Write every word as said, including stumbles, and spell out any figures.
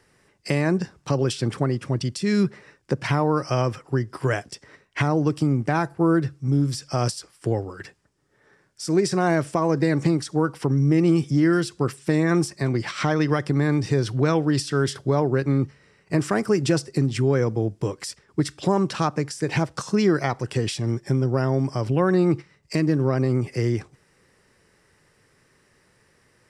And, published in twenty twenty-two, The Power of Regret: How Looking Backward Moves Us Forward. So Lisa and I have followed Dan Pink's work for many years. We're fans, and we highly recommend his well-researched, well-written, and frankly, just enjoyable books, which plumb topics that have clear application in the realm of learning and in running a